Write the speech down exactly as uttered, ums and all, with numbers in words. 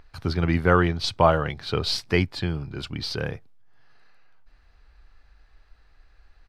is going to be very inspiring, so stay tuned, as we say.